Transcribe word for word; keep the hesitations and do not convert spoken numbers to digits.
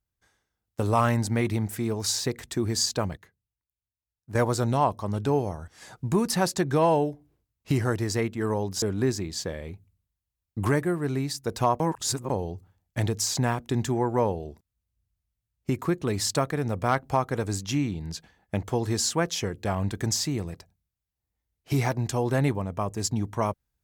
The lines made him feel sick to his stomach. There was a knock on the door. "Boots has to go," he heard his eight-year-old sister Lizzie say. Gregor released the top of the bowl, and it snapped into a roll. He quickly stuck it in the back pocket of his jeans and pulled his sweatshirt down to conceal it. He hadn't told anyone about this new prop.